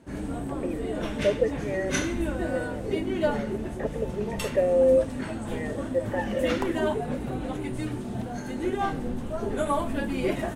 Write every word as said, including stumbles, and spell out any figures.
spoke with him uh, a couple of weeks ago, and the discussion